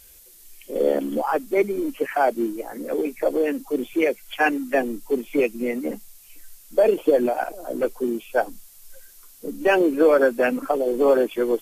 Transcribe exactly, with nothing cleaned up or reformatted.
معدلی انتخابی یعنی ئەوەی کە بڵێن کورسیەک چەند دەنگ کورسیەک دێنێ بەرزە لە کوردستان دەنگ زۆرە دەن خەڵک زۆرە چێ بۆ